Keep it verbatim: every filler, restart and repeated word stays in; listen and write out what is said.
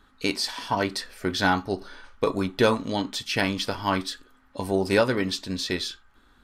its height, for example, but we don't want to change the height of all the other instances.